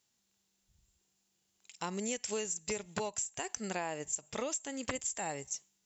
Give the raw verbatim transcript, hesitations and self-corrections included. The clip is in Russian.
а мне твой sberbox так нравится просто не представить